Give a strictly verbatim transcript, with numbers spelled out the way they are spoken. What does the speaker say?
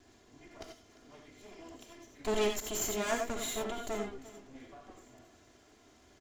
турецкий сериал повсюду ты.